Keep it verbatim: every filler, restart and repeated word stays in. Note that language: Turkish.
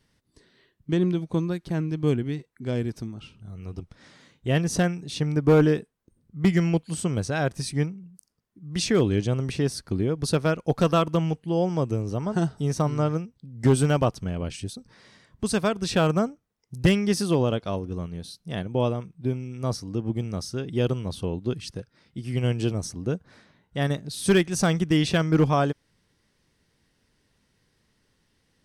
Benim de bu konuda kendi böyle bir gayretim var. Anladım. Yani sen şimdi böyle bir gün mutlusun mesela, ertesi gün bir şey oluyor, canın bir şeye sıkılıyor. Bu sefer o kadar da mutlu olmadığın zaman insanların gözüne batmaya başlıyorsun. Bu sefer dışarıdan dengesiz olarak algılanıyorsun. Yani bu adam dün nasıldı, bugün nasıl, yarın nasıl oldu, işte iki gün önce nasıldı. Yani sürekli sanki değişen bir ruh hali.